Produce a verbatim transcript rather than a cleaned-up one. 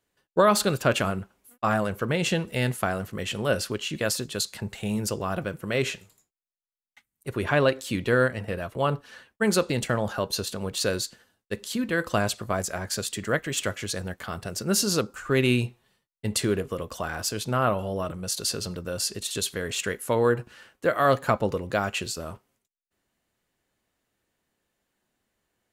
We're also going to touch on file information and file information list, which you guessed it just contains a lot of information. If we highlight Q D I R and hit F one, brings up the internal help system, which says the Q D I R class provides access to directory structures and their contents. And this is a pretty intuitive little class. There's not a whole lot of mysticism to this. It's just very straightforward. There are a couple little gotchas though.